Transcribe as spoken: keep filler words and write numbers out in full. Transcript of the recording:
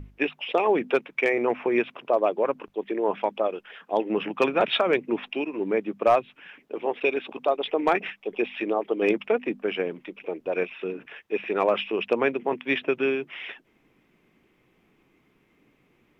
de execução, e tanto quem não foi executada agora, porque continuam a faltar algumas localidades, sabem que no futuro, no médio prazo, vão ser executadas também. Portanto, esse sinal também é importante, e depois é muito importante dar esse, esse sinal às pessoas. Também do ponto de vista de